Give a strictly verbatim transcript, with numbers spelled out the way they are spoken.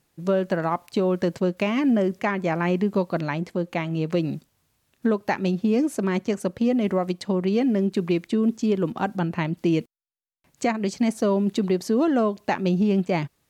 វិលត្រឡប់ចូលទៅធ្វើការនៅការិយាល័យឬក៏កន្លែងធ្វើការងារវិញលោកតាមីងហៀងសមាជិកសភានៃរដ្ឋ Victoria នឹងជម្រាបជូនជាលម្អិតបន្ថែមទៀតចាស់ដូច្នេះសូមជម្រាបសួរលោកតាមីងហៀងចាស់